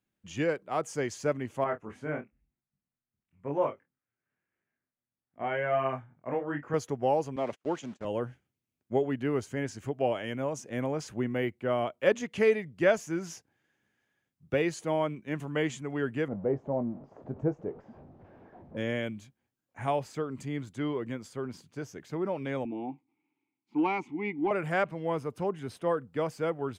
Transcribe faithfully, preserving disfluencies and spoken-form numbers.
legit, I'd say seventy-five percent. But look, I uh, I don't read crystal balls. I'm not a fortune teller. What we do as fantasy football analysts, analysts we make uh, educated guesses based on information that we are given, based on statistics and how certain teams do against certain statistics. So we don't nail them all. So last week, what had happened was I told you to start Gus Edwards